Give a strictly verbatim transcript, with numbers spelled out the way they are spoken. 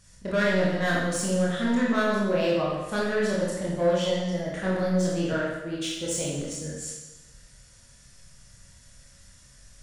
The burning of the mountain was seen one hundred miles away, while the thunders of its convulsions and the tremblings of the earth reached the same distance.